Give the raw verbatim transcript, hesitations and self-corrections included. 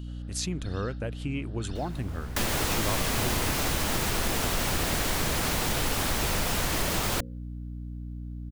It seemed to her that he was wanting her. She lost hope.